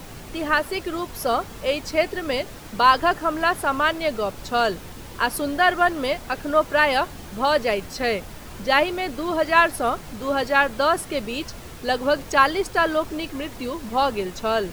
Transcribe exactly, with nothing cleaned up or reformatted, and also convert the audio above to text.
ऐतिहासिक रूपसँ एहि क्षेत्रमे बाघक हमला सामान्य गप छल, आ सुन्दरबनमे अखनो प्रायः भऽ जाइत छै, जाहिमे दू हजार सँ दू हजार दस के बीच लगभग चालीसटा लोकनिक मृत्यु भऽ गेल छल।